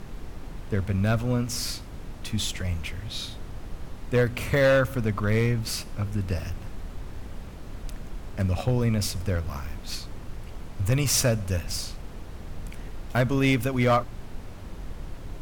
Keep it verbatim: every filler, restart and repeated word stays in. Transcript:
their benevolence to strangers, their care for the graves of the dead, and the holiness of their lives. And then he said this, I believe that we ought